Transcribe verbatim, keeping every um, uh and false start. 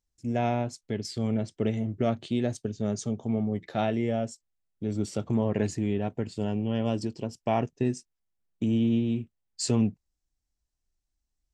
Las personas, por ejemplo, aquí las personas son como muy cálidas, les gusta como recibir a personas nuevas de otras partes y son